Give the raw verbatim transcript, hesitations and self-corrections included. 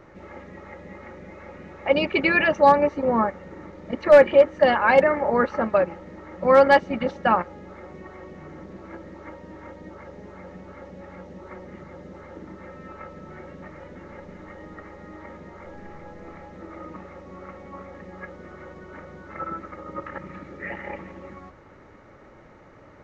And you can do it as long as you want, until it hits an item or somebody, or unless you just stop.